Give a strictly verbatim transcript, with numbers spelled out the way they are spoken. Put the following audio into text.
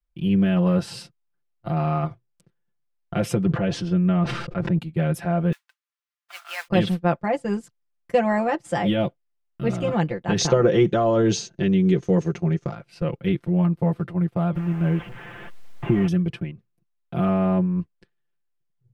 email us. Uh, I said the price is enough. I think you guys have it. If you have questions if, about prices, go to our website. Yep. Whiskey and Wonder dot com. They start at eight dollars and you can get four for twenty-five. So eight for one, four for twenty-five, and then there's tiers in between. Um,